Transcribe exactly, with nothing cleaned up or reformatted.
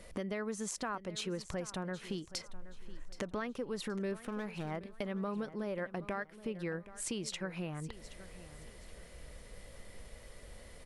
Then there was a stop and she was placed on her feet. The blanket was removed from her head, and a moment later a dark figure seized her hand.